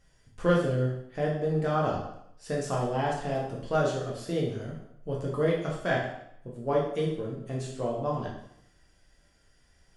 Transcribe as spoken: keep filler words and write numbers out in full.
prisoner had been got up, since I last had the pleasure of seeing her, with a great effect of white apron and straw bonnet.